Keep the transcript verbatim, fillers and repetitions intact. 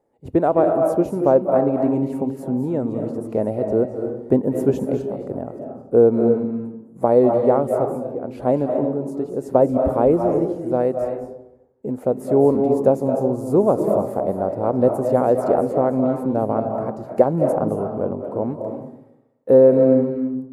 Ich bin aber inzwischen, weil einige Dinge nicht funktionieren, so wie ich das gerne hätte, bin inzwischen echt abgenervt. Ähm, weil die Jahreszeit irgendwie anscheinend ungünstig ist, weil die Preise sich seit Inflation, dies, das und so sowas von verändert haben. Letztes Jahr, als die Anfragen liefen, da waren, hatte ich ganz andere Rückmeldungen bekommen. Ähm,